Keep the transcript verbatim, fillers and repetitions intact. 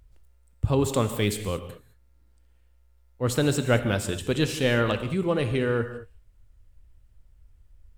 post on Facebook or send us a direct message, but just share, like, if you'd want to hear